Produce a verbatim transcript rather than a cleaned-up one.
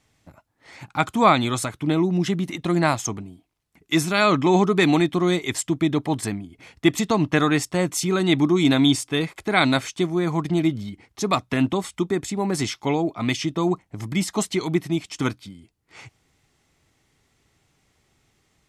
Aktuální rozsah tunelů může být i trojnásobný. Izrael dlouhodobě monitoruje i vstupy do podzemí. Ty přitom teroristé cíleně budují na místech, která navštěvuje hodně lidí. Třeba tento vstup je přímo mezi školou a mešitou v blízkosti obytných čtvrtí.